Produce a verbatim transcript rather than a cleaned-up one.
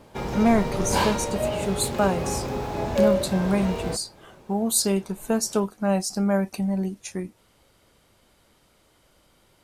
America's first official spies, Norton Rangers, were also the first organized American elite troop.